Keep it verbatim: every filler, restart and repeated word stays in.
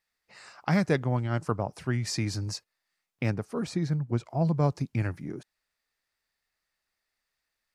I had that going on for about three seasons, and the first season was all about the interviews.